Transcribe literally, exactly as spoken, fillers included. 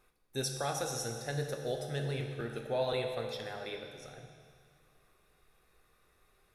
This process is intended to ultimately improve the quality and functionality of a design.